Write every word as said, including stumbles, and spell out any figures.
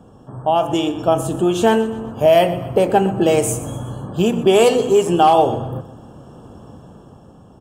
of the Constitution had taken place. His bail is now